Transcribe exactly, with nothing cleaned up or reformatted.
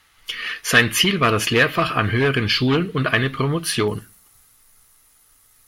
Sein Ziel war das Lehrfach an höheren Schulen und eine Promotion.